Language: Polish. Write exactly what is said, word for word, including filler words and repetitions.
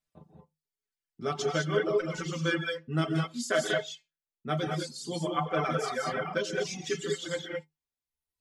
Dlaczego? Dlatego, żeby napisać nawet słowo apelacja, też musicie przestrzegać